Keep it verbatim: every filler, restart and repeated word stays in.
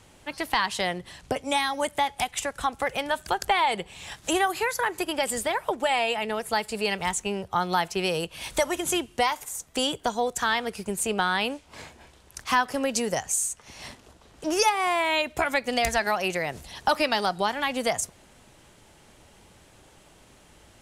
to fashion, but now with that extra comfort in the footbed. You know, here's what I'm thinking, guys. Is there a way, I know it's live T V and I'm asking on live T V, that we can see Beth's feet the whole time like you can see mine? How can we do this? Yay! Perfect. And there's our girl, Adrienne. Okay, my love, why don't I do this?